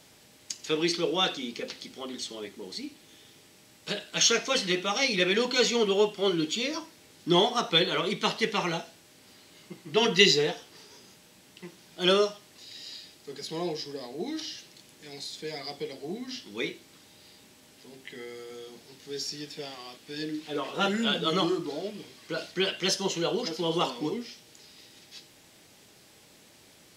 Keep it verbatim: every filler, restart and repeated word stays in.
Fabrice Leroy qui, qui prenait le son avec moi aussi. À chaque fois c'était pareil, il avait l'occasion de reprendre le tiers. Non, rappel, alors il partait par là, dans le désert. Alors donc à ce moment-là on joue la rouge, et on se fait un rappel rouge. Oui. Donc euh, on peut essayer de faire un rappel, alors, rap une ah, non, ou deux bandes. Pla pla placement sur la rouge placement pour avoir quoi rouge.